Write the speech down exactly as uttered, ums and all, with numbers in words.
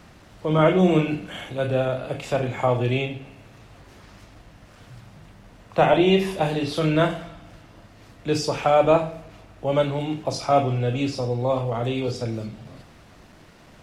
ومعلوم لدى أكثر الحاضرين تعريف أهل السنة للصحابة ومن هم أصحاب النبي صلى الله عليه وسلم.